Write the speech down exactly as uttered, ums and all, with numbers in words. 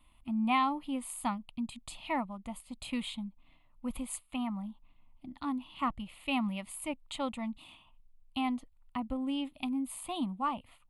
and now he is sunk into terrible destitution, with his family, an unhappy family of sick children, and, I believe, an insane wife,